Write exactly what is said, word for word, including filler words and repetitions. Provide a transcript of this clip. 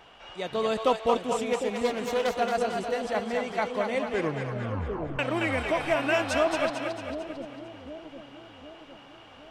Y a todo esto, Portu sigue tendido en el suelo, están las asistencias médicas con él, pero... Rudiger coge a Nacho.